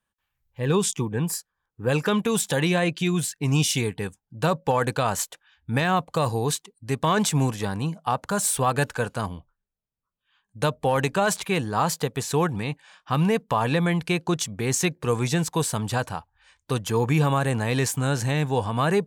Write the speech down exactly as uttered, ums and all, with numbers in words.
Hello students, welcome to Study I Q's Initiative, the podcast. मैं आपका host Deepansh Moorjani आपका स्वागत करता हूं। द पॉडकास्ट के लास्ट एपिसोड में हमने पार्लियामेंट के कुछ बेसिक प्रोविजंस को समझा था, तो जो भी हमारे नए लिसनर्स हैं वो हमारे